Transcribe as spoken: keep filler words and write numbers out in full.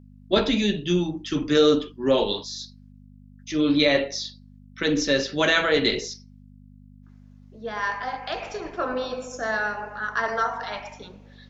what do you do to build roles? Juliet, princess, whatever it is. Yeah, uh, acting for me, it's, uh, I love acting.